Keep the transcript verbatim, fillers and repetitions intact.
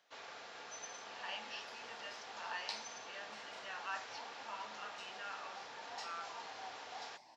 Heimspiele des Vereins werden in der Ratiopharm Arena ausgetragen.